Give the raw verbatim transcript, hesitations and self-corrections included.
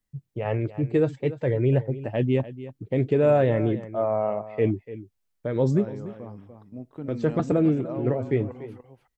يعني نكون كده في حته جميله، حته هاديه، مكان كده يعني يبقى حلو. فاهم قصدي؟ ايوه فاهمك. فانت ممكن شايف مثلا ممكن في نروح الاول فين؟